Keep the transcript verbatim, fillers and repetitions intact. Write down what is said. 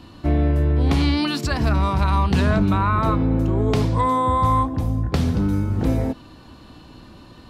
Mm, just a hellhound at my door.